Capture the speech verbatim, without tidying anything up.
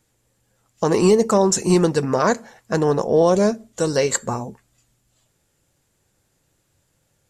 Oan 'e iene kant hie men de mar en oan 'e oare de leechbou.